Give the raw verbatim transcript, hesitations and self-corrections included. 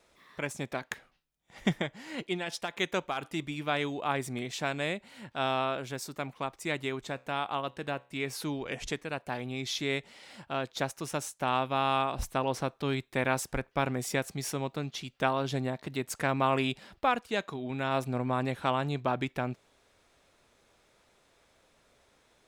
Presne tak. Ináč takéto party bývajú aj zmiešané, uh, že sú tam chlapci a dievčatá, ale teda tie sú ešte teda tajnejšie. Uh, často sa stáva, stalo sa to i teraz, pred pár mesiacmi som o tom čítal, že nejaké decká mali party ako u nás, normálne chalani, baby tam